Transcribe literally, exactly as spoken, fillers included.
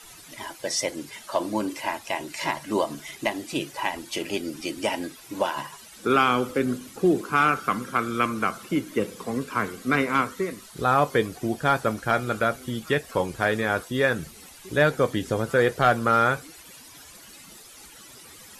ห้าเปอร์เซ็นต์ ของมูลค่าการค้ารวมดังที่ท่านจุลินทร์ยืนยันว่าลาวเป็นคู่ค้าสำคัญลำดับที่เจ็ดของไทยในอาเซียนลาวเป็นคู่ค้าสำคัญลำดับที่เจ็ดของไทยในอาเซียนแล้วก็ปีสองพันสิบเอ็ดผ่านมา